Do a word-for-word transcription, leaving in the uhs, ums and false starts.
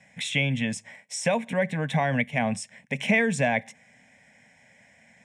exchanges, self-directed retirement accounts, the CARES Act,